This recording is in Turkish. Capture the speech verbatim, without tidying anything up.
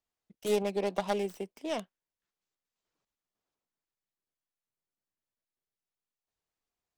Diğerine göre daha lezzetli ya.